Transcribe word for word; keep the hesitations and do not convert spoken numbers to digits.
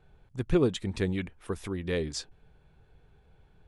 The pillage continued for three days.